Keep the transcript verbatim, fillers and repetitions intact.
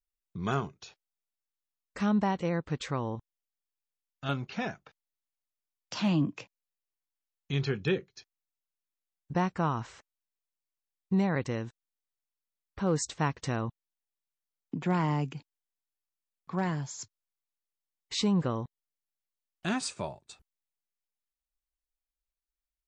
Mount. Combat Air Patrol. Uncap. Tank. Interdict. Back off. Narrative. Post facto. Drag. Grasp. Shingle. Asphalt.